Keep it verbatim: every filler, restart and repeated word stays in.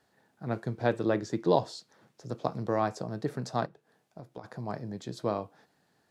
And I've compared the Legacy Gloss to the Platinum Baryta on a different type of black and white image as well.